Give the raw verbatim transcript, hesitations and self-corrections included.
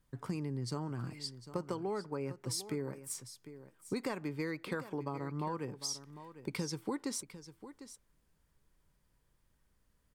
clean in his own eyes, but the Lord weigheth the spirits. We've got to be very careful about our motives, because if we're dis- because if we're dis-